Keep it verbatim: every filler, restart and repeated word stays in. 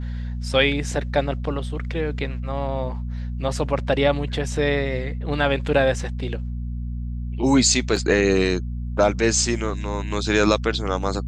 soy cercano al Polo Sur, creo que no, no soportaría mucho ese, una aventura de ese estilo. Uy, sí, pues eh, tal vez sí, no, no, no serías la persona más